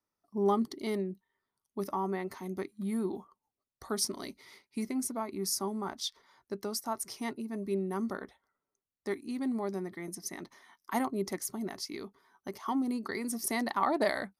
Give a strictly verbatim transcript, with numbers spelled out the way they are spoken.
lumped in with all mankind, but you personally. He thinks about you so much that those thoughts can't even be numbered. They're even more than the grains of sand. I don't need to explain that to you. Like, how many grains of sand are there?